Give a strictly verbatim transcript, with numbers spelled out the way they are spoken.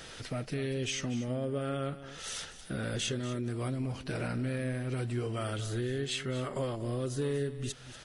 خدمت شما و شنوندگان محترم رادیو ورزش و آغاز